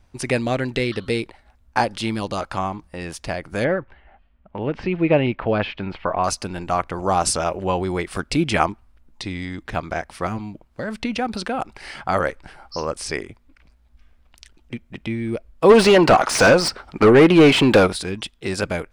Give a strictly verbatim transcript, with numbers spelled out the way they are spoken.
Once again, modern day debate at gmail dot com is tagged there. Let's see if we got any questions for Austin and Doctor Rasa while we wait for T-Jump to come back from wherever T-Jump has gone. All right, well, let's see. Do, do, do. Ozian Doc says the radiation dosage is about